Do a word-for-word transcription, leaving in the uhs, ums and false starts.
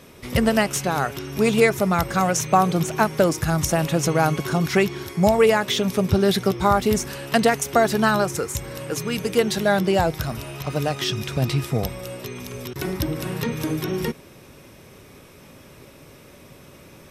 In the next hour, we'll hear from our correspondents at those camp centres around the country, more reaction from political parties and expert analysis as we begin to learn the outcome of election twenty-four.